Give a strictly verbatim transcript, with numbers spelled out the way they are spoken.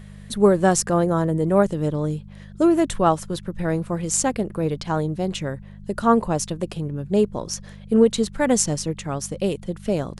were thus going on in the north of Italy, Louis the twelfth was preparing for his second great Italian venture, the conquest of the Kingdom of Naples, in which his predecessor Charles the eighth had failed.